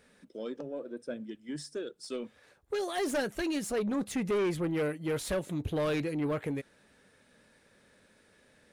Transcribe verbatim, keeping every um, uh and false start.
employed a lot of the time. You're used to it. So, well, as that thing, it's like no two days when you're you're self-employed and you work in the